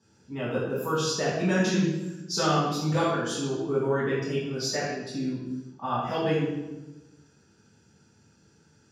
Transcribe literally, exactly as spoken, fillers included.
you know, the the first step. You mentioned some some governors who who have already been taking the step into um, helping